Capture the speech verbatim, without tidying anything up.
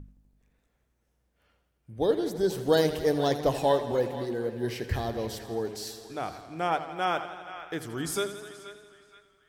Where does this rank in like the heartbreak meter of your Chicago sports? Nah, not, not, it's recent.